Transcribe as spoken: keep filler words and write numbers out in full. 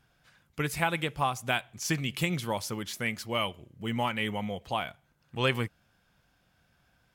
But it's how to get past that Sydney Kings roster, which thinks, well, we might need one more player. Well, even with